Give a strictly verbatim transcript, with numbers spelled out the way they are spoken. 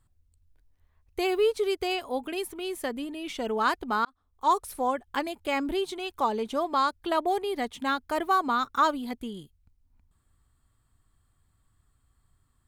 તેવી જ રીતે ઓગણીસમી સદીની શરૂઆતમાં ઑક્સફોર્ડ અને કેમ્બ્રિજની કોલેજોમાં ક્લબોની રચના કરવામાં આવી હતી.